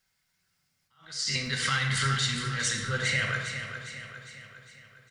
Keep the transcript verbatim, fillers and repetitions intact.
Augustine defined virtue as a good habit.